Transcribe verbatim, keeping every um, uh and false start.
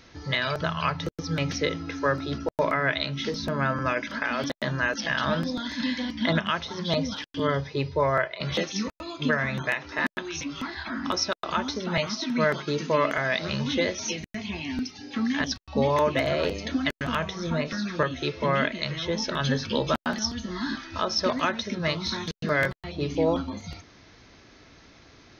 No, the autism makes it where people are anxious around large crowds and loud sounds, and autism makes it where people are anxious wearing backpacks. Also, autism makes it where people are anxious at school all day, and autism makes it where people are anxious on the school bus. Also, autism makes it where people